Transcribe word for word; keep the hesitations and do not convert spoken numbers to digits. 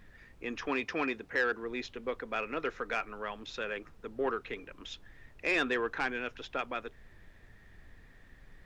In twenty twenty, the pair had released a book about another Forgotten Realms setting, the Border Kingdoms, and they were kind enough to stop by the